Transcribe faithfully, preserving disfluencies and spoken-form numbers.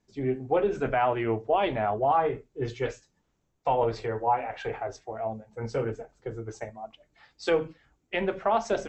student, what is the value of y now? Y is just follows here. Y actually has four elements, and so does x because of the same object. So in the process